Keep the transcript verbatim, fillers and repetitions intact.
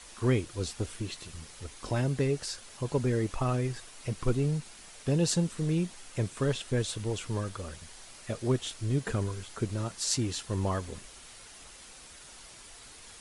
Great was the feasting, with clam bakes, huckleberry pies, and pudding, venison for meat, and fresh vegetables from our garden, at which newcomers could not cease from marveling.